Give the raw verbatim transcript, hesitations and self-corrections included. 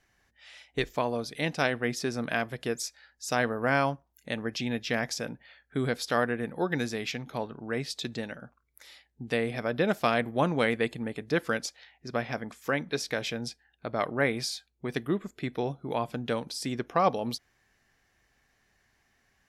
It follows anti-racism advocates Saira Rao and Regina Jackson, who have started an organization called Race to Dinner. They have identified one way they can make a difference is by having frank discussions about race with a group of people who often don't see the problems